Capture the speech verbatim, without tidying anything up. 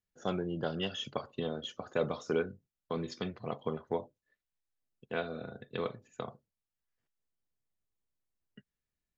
Fin d'année dernière, je suis parti, à- je suis parti à Barcelone, en Espagne pour la première fois. Et, euh, et ouais, c'est ça.